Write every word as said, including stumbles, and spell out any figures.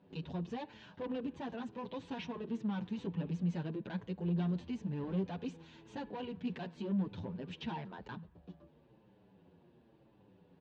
კითხვებზე, რომლებიც სატრანსპორტო საშუალების მართვის უფლების მისაღები პრაქტიკული გამოცდის მეორე ეტაპის საკვალიფიკაციო მოთხოვნებს ჩაემატა.